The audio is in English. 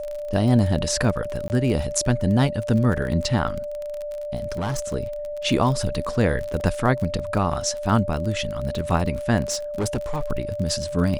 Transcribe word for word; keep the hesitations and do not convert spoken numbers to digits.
Diana had discovered that Lydia had spent the night of the murder in town. And lastly, she also declared that the fragment of gauze found by Lucian on the dividing fence was the property of Missus Vrain.